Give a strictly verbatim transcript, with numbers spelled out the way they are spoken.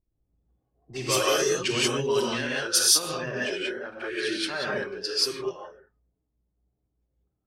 Divine joined Monya as a son manager after his retirement as a blogger.